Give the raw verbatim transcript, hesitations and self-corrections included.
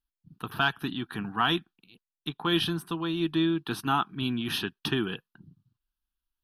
the fact that you can write equations the way you do does not mean you should do it.